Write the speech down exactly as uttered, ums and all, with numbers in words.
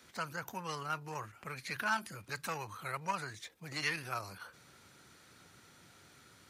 Там такой был набор практикантов, готовых работать в нелегалах.